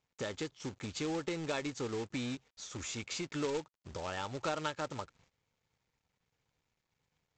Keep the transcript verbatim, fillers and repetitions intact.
त्याचे चुकीचे वटेन गाडी चलोवपी सुशिक्षीत लोक दोळ्यामुखार नाकात म्हाका.